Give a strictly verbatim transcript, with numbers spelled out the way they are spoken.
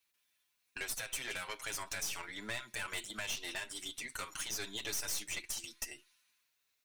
Le statut de la représentation lui-même permet d'imaginer l'individu comme prisonnier de sa subjectivité.